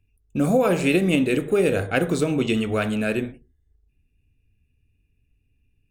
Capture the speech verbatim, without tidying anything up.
noho wajwire emyenda erikwera arikuza omu bugyenyi bwa nyina rime.